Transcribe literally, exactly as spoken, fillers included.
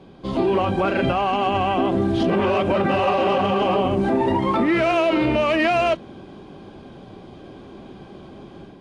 Solo a guardare, solo a guardare.